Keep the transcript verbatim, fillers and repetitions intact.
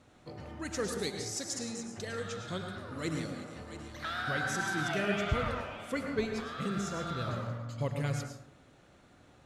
Retrospect sixties Garage Punk Radio. Great sixties Garage Punk, freak beat and psychedelic podcast